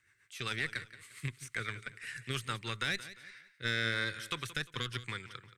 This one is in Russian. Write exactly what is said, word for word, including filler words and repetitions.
человека, скажем так, нужно обладать, чтобы стать проект-менеджером.